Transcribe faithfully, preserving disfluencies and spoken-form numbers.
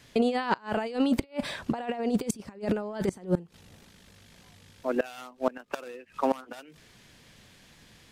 Bienvenida a Radio Mitre. Bárbara Benítez y Javier Novoa te saludan. Hola, buenas tardes, ¿cómo andan?